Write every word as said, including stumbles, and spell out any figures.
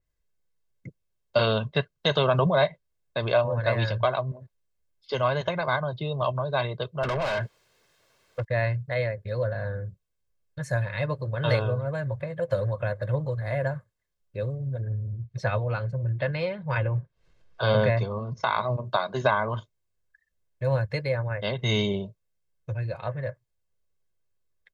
Ờ, thế, thế tôi đoán đúng rồi đấy. Tại vì ông, Ồ đây tại vì là chẳng qua là ông chưa nói tới cách đáp án thôi, chứ mà ông nói ra thì tôi cũng đã đúng rồi. ok. Đây là kiểu gọi là nó sợ hãi vô cùng mãnh liệt luôn Ờ, đối với một cái đối tượng hoặc là tình huống cụ thể rồi đó, kiểu mình sợ một lần xong mình tránh né hoài luôn. Ok, ờ, kiểu xạ không tản tới già luôn. đúng rồi, tiếp đi ông ơi. Thế thì Tôi phải gõ mới được.